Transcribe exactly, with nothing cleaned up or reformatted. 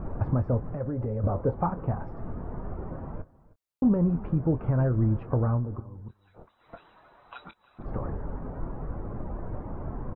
I ask myself every day about this podcast. How many people can I reach around the globe? Stories.